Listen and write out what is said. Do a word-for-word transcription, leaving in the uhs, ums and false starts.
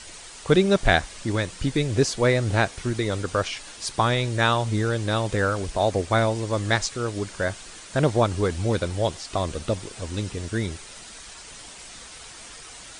Quitting the path, he went peeping this way and that through the underbrush, spying now here and now there with all the wiles of a master of woodcraft, and of one who had more than once donned a doublet of Lincoln green.